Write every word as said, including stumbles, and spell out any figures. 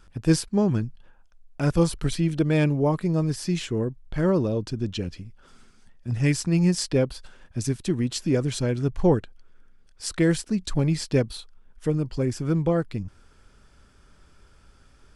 At this moment, Athos perceived a man walking on the seashore parallel to the jetty, and hastening his steps as if to reach the other side of the port, scarcely twenty steps from the place of embarking.